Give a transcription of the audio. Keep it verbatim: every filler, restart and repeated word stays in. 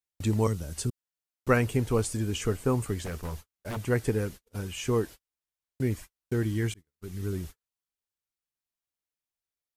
do more of that. So Brian came to us to do the short film, for example. I directed a, a short maybe thirty years ago, but really